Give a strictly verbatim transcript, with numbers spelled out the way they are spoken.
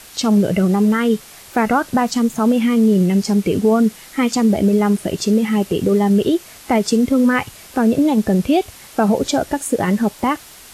trong nửa đầu năm nay và rót ba trăm sáu mươi hai nghìn năm trăm tỷ won, hai trăm bảy mươi lăm phẩy chín mươi hai tỷ đô la Mỹ tài chính thương mại vào những ngành cần thiết và hỗ trợ các dự án hợp tác.